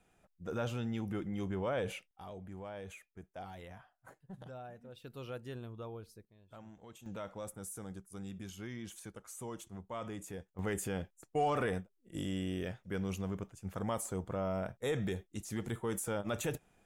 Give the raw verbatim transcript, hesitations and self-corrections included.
Даже не, уби- не убиваешь, а убиваешь, пытая. Да, это вообще тоже отдельное удовольствие, конечно. Там очень, да, классная сцена, где ты за ней бежишь, все так сочно, вы падаете в эти споры, и тебе нужно выпытать информацию про Эбби, и тебе приходится начать